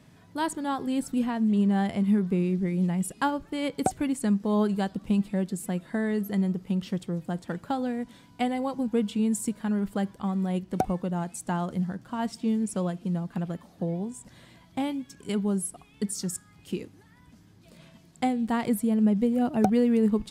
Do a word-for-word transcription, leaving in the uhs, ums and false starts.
Last but not least, we have Mina in her very, very nice outfit. It's pretty simple. You got the pink hair just like hers, and then the pink shirt to reflect her color. And I went with red jeans to kind of reflect on like the polka dot style in her costume. So like, you know, kind of like holes. And it was, it's just cute. And that is the end of my video. I really, really hope